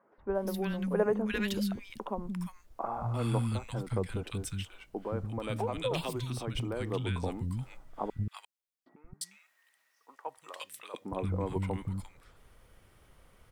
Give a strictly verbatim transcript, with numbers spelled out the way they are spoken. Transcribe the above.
Ich will eine Wohnung. Oder welche hast du bekommen? Ah, noch gar keine tatsächlich. Wobei von meiner Tante habe ich ein paar Gläser bekommen. Aber und Topflappen habe ich einmal bekommen.